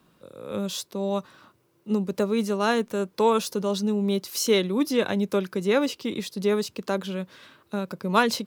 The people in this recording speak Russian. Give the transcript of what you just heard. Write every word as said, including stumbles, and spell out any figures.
что ну, бытовые дела — это то, что должны уметь все люди, а не только девочки, и что девочки так же, как и мальчики,